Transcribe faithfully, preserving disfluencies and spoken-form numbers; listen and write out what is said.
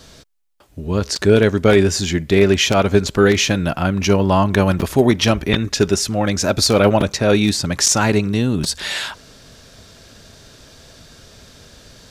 What's good, everybody? This is your daily shot of inspiration. I'm Joe Longo, and before we jump into this morning's episode, I want to tell you some exciting news.